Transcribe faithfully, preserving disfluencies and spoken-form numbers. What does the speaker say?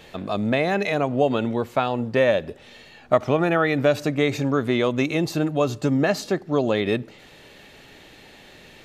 A man and a woman were found dead. A preliminary investigation revealed the incident was domestic related.